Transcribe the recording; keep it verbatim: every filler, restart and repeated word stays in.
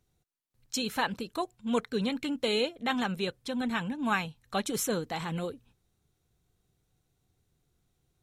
Chị Phạm Thị Cúc, một cử nhân kinh tế đang làm việc cho ngân hàng nước ngoài, có trụ sở tại Hà Nội.